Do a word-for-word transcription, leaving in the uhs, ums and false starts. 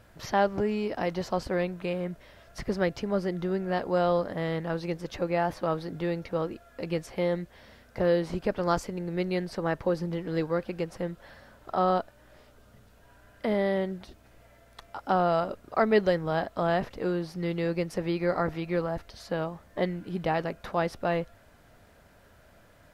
Sadly, I just lost the ranked game. It's because my team wasn't doing that well, and I was against the Cho'Gath, so I wasn't doing too well against him, because he kept on last hitting the minions, so my poison didn't really work against him. Uh, and uh, our mid lane le left. It was Nunu against a Veigar. Our Veigar left, so and he died like twice by